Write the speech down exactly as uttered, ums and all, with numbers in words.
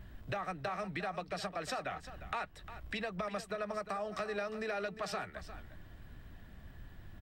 Dahan-dahang binabagtas ang kalsada at pinagmamasdan ang mga taong kanilang nilalagpasan.